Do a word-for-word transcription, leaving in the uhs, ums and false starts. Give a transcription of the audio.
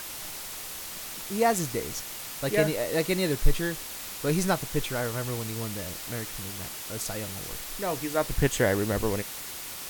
he has his days, like yeah. any like any other pitcher. But he's not the pitcher I remember when he won the American League uh, Cy Young Award. No, he's not the pitcher I remember when he...